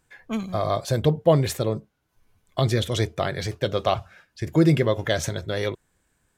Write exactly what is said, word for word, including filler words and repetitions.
mm. uh, sen ponnistelun ansiosta osittain, ja sitten tota, sit kuitenkin voi kokea sen, että no ei ollut